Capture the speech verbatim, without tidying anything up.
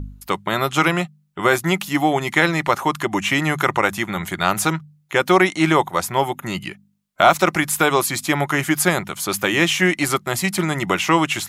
С топ-менеджерами возник его уникальный подход к обучению корпоративным финансам, который и лег в основу книги. Автор представил систему коэффициентов, состоящую из относительно небольшого числа